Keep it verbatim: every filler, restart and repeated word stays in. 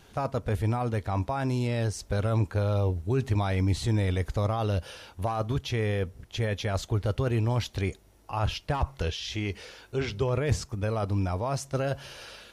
Tată, pe final de campanie, sperăm că ultima emisiune electorală va aduce ceea ce ascultătorii noștri așteaptă și își doresc de la dumneavoastră,